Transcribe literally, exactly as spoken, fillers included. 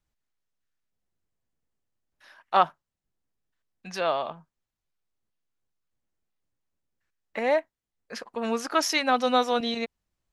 あ、じゃあ、えそこ難しいなぞなぞに